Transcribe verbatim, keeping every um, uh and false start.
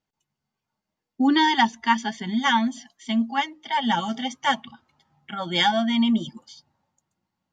Una de las casas en Lens se encuentra la otra estatua, rodeada de enemigos.